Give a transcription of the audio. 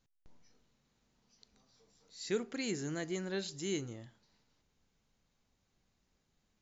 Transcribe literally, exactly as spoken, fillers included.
сюрпризы на день рождения